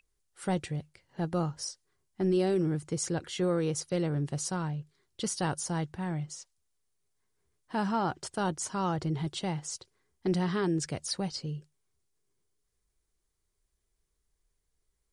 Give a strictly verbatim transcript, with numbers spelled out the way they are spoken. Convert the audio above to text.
Frederick, her boss, and the owner of this luxurious villa in Versailles, just outside Paris. Her heart thuds hard in her chest, and her hands get sweaty.